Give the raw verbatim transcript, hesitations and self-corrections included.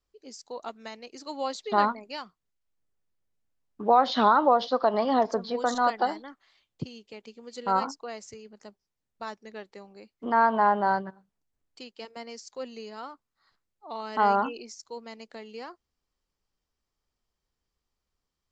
इसको अब मैंने इसको वॉश भी करना हाँ है क्या? वॉश, हाँ वॉश तो करना ही है, हर अच्छा सब्जी वॉश करना होता करना है है। ना। ठीक है ठीक है, मुझे लगा हाँ इसको ऐसे ही मतलब बाद में करते होंगे। ना ना ना ना। ठीक है मैंने इसको लिया और ये हाँ इसको मैंने कर लिया।